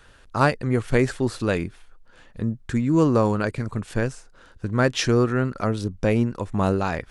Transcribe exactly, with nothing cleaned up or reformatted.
I am your faithful slave, and to you alone I can confess that my children are the bane of my life.